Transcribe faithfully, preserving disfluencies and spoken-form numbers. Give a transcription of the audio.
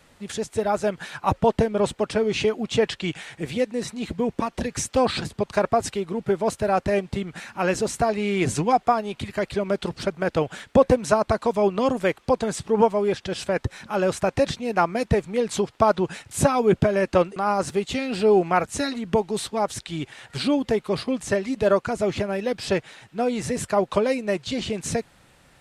i wszyscy razem, a potem rozpoczęły się ucieczki. W jednym z nich był Patryk Stosz z podkarpackiej grupy Woster A T M Team, ale zostali złapani kilka kilometrów przed metą. Potem zaatakował Norweg, potem spróbował jeszcze Szwed, ale ostatecznie na metę w Mielcu wpadł cały peleton. A zwyciężył Marceli Bogusławski. W żółtej koszulce lider okazał się najlepszy, no i zyskał kolejne dziesięć sekund.